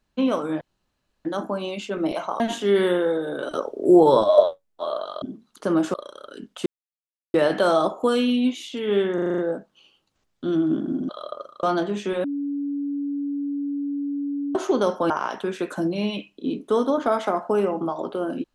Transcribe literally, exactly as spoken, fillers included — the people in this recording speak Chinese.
有人的婚姻是美好，但是我呃怎么说，觉得婚姻是，嗯，呃，呢，就是多数的婚姻吧，就是肯定也多多少少会有矛盾。